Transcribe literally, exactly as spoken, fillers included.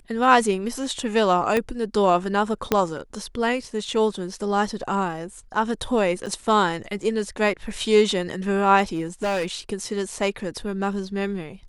and rising, Missus Travilla opened the door of another closet, displaying to the children's delighted eyes other toys as fine and in as great profusion and variety as those she considered sacred to her mother's memory.